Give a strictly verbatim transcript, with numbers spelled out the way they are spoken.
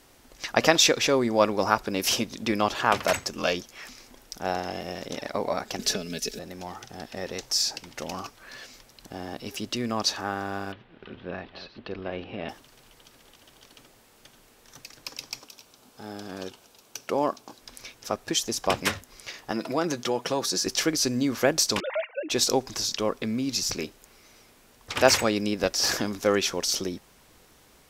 I can sh show you what will happen if you do not have that delay. Uh, yeah, oh, I can't turn it anymore. Uh, edit, door. Uh, if you do not have that delay here. Uh, door. If I push this button, and when the door closes, it triggers a new redstone. Just opens this door immediately. That's why you need that very short sleep.